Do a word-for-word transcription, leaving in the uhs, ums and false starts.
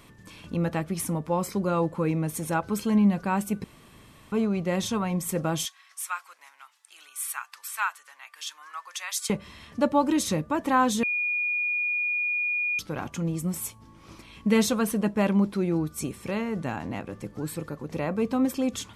Ima takvih samoposluga u kojima se zaposleni na kasi prevaju i dešava im se baš svakodnevno ili iz sata u sat, da ne kažemo mnogo češće, da pogreše pa traže što račun iznosi. Dešava se da permutuju cifre, da ne vrate kusur kako treba i tome slično.